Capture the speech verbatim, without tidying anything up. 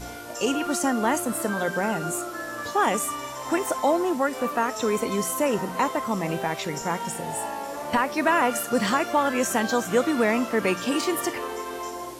eighty percent less than similar brands. Plus, Quince only works with factories that use safe and ethical manufacturing practices. Pack your bags with high-quality essentials you'll be wearing for vacations to come.